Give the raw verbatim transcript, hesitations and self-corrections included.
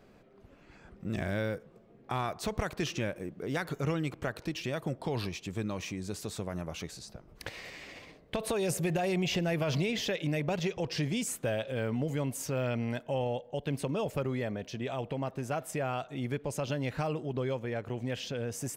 A co praktycznie, jak rolnik praktycznie, jaką korzyść wynosi ze stosowania waszych systemów? To, co jest, wydaje mi się, najważniejsze i najbardziej oczywiste, mówiąc o, o tym, co my oferujemy, czyli automatyzacja i wyposażenie hal udojowych, jak również system